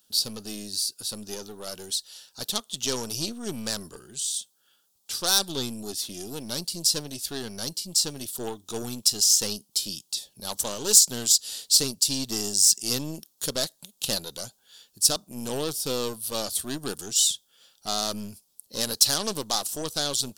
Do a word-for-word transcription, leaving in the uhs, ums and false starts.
some of these, some of the other writers. I talked to Joe, and he remembers traveling with you in nineteen seventy-three or nineteen seventy-four, going to Saint Tite. Now, for our listeners, Saint Tite is in Quebec, Canada. It's up north of uh, Three Rivers, um, and a town of about four thousand